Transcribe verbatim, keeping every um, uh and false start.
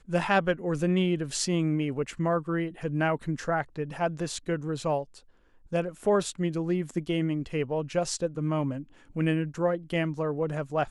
The habit or the need of seeing me which Marguerite had now contracted had this good result, that it forced me to leave the gaming table just at the moment when an adroit gambler would have left